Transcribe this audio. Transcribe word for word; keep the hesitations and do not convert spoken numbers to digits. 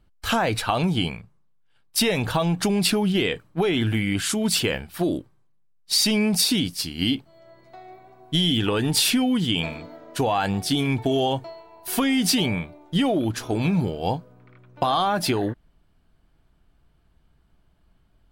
太常饮，健康中秋夜为履书潜腹，辛弃疾。一轮秋影转金波，飞尽又重磨，把酒